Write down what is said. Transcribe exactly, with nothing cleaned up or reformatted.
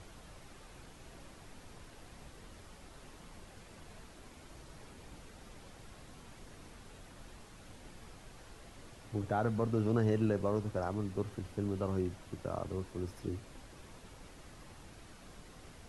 وانت عارف برضه جونا هيل برضه كان عامل دور في الفيلم ده رهيب بتاع دور فول ستريت.